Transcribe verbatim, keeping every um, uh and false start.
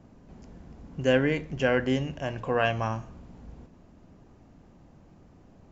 Derik Jeraldine and Coraima